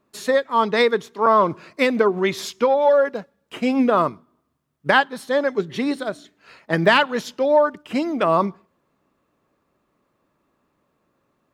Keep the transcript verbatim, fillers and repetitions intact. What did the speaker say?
sit on David's throne in the restored kingdom. That descendant was Jesus. And that restored kingdom